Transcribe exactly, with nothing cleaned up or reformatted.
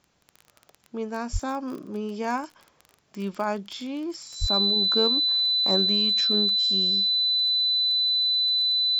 Manasseh Meyer, Devagi Sanmugam and Lee Choon Kee